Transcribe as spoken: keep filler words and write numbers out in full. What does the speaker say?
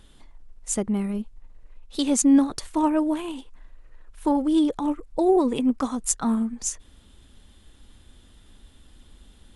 said Mary. "He is not far away, for we are all in God's arms."